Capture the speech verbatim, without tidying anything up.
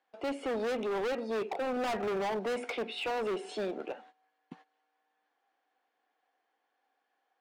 Essayer de relier convenablement descriptions et cibles.